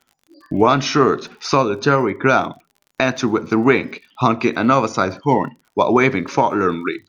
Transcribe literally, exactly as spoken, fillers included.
One shirt solitary ground, enter with the ring, honking an oversized horn while waving forlornly.